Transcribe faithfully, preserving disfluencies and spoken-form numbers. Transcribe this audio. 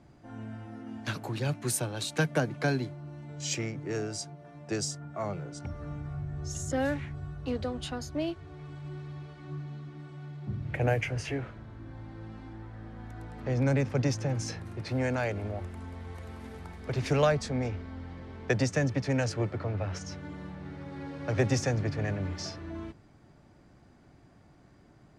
She is dishonest. Sir, you don't trust me? Can I trust you? There's no need for distance between you and I anymore. But if you lie to me, the distance between us will become vast, like the distance between enemies.